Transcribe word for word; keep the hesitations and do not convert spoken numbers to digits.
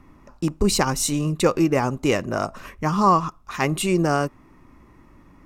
一不小心就一两点了。然后韩剧呢